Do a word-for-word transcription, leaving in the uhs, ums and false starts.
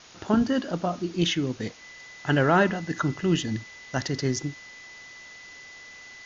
pondered about the issue a bit and arrived at the conclusion that it is